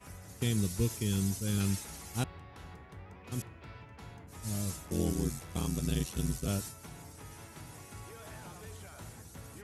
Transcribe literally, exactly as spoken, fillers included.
came the bookends, and I, I'm uh, forward combinations that